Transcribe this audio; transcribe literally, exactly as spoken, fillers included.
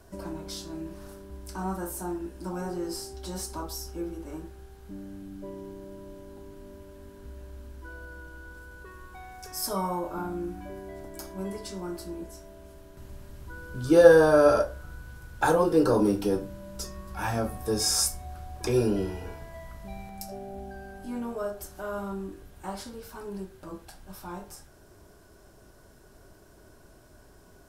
connection. I know that some the weather just just stops everything. So um, when did you want to meet? Yeah, I don't think I'll make it. I have this thing. You know what? Um, I actually finally booked a fight.